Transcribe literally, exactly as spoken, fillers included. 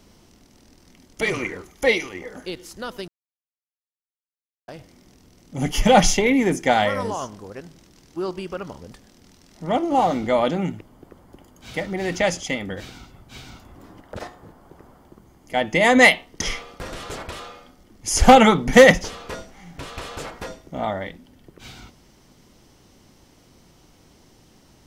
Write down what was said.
Failure! Failure! It's nothing. Look at how shady this guy is. Run along, Gordon. We'll be but a moment. Run along, Gordon. Get me to the test chamber. God damn it! Son of a bitch! Alright.